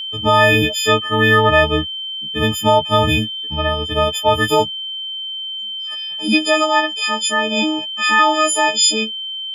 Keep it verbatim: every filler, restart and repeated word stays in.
Goodbye, South Korea, whatever. It's been a small pony when I was about twelve years old. You did a lot of cat riding. How was that sheep?